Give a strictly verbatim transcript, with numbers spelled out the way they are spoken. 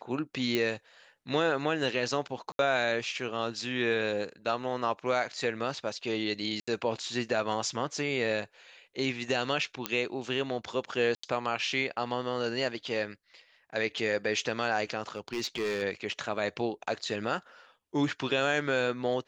Cool. Puis euh, moi, moi, une raison pourquoi euh, je suis rendu euh, dans mon emploi actuellement, c'est parce qu'il y a des opportunités d'avancement. Tu sais, euh, évidemment, je pourrais ouvrir mon propre supermarché à un moment donné avec, euh, avec euh, ben, justement avec l'entreprise que, que je travaille pour actuellement. Ou je pourrais même euh, monter